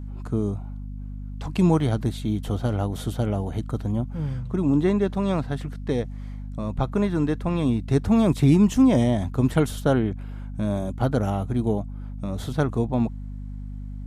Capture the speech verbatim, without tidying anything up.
그 토끼몰이 하듯이 조사를 하고 수사를 하고 했거든요. 음. 그리고 문재인 대통령은 사실 그때 어, 박근혜 전 대통령이 대통령 재임 중에 검찰 수사를 에, 받으라. 그리고 어, 수사를 거부하면